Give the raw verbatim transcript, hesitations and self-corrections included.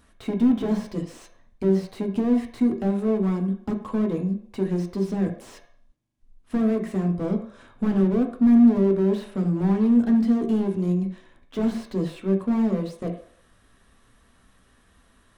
To do justice is to give to everyone according to his deserts. For example, when a workman labors from morning until evening, justice requires that